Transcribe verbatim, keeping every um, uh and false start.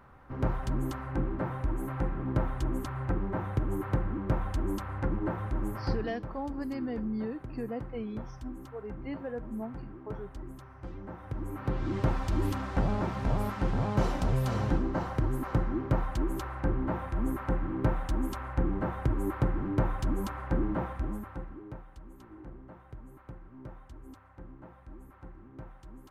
Cela convenait même mieux que l'athéisme pour les développements qu'il projetait.